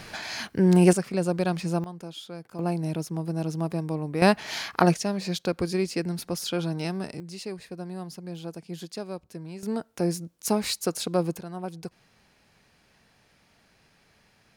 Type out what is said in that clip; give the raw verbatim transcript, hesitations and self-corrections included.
Ja za chwilę zabieram się za montaż kolejnej rozmowy na Rozmawiam, bo lubię, ale chciałam się jeszcze podzielić jednym spostrzeżeniem. Dzisiaj uświadomiłam sobie, że taki życiowy optymizm to jest coś, co trzeba wytrenować do